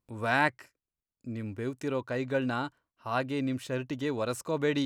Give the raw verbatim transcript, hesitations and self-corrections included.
ವ್ಯಾಕ್! ನಿಮ್ ಬೆವ್ತಿರೋ ಕೈಗಳ್ನ ಹಾಗೆ ನಿಮ್ ಷರ್ಟಿಗೆ ಒರೆಸ್ಕೋಬೇಡಿ.